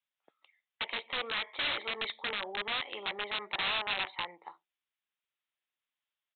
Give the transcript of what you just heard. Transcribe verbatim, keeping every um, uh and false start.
Aquesta imatge és la més coneguda i la més emprada de la santa.